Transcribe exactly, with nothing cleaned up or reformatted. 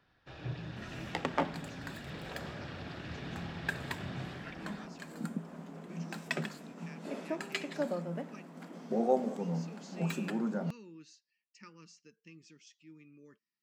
식초 넣어도 돼? 먹어먹고 너 혹시 모르잖아. Tell us that things are skewing more